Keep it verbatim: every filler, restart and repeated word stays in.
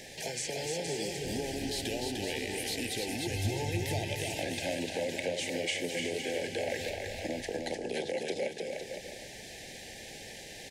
Rolling Stone Raves. It's a roaring comedy. In time to broadcast from that ship until the day I die. And then for a couple days after that.